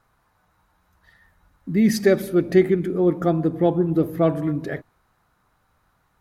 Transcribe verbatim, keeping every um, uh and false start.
These steps were taken to overcome the problems of fraudulent activity.